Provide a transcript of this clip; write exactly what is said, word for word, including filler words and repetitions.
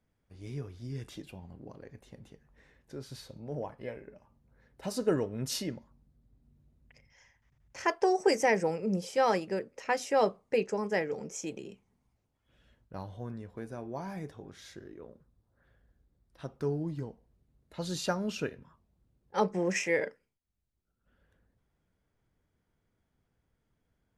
也有液体状的，我勒个天天，这是什么玩意儿啊？它是个容器嘛？它都会在容，你需要一个，它需要被装在容器里。然后你会在外头使用，它都有。它是香水吗？啊，不是，